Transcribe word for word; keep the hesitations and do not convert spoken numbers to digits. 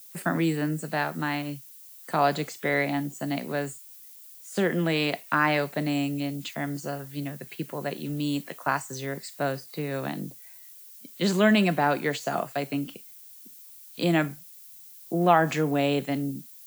different reasons about my college experience. And it was certainly eye-opening in terms of, you know, the people that you meet, the classes you're exposed to, and just learning about yourself, I think, in a larger way than